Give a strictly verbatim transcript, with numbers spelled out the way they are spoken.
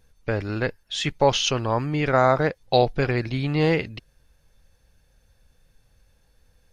Pelle si possono ammirare opere lignee di